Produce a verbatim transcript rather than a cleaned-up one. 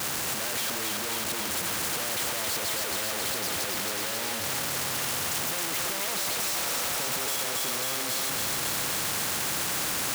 I'm actually going through the crash process right now, which doesn't take very long. Fingers crossed. Hopefully it starts and runs.